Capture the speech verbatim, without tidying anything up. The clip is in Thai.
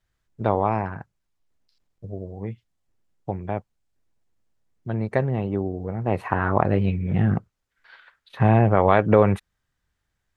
แบบว่าโอ้โหผมแบบวันนี้ก็เหนื่อยอยู่ตั้งแต่เช้าอะไรอย่างเงี้ยใช่แบบว่าโดน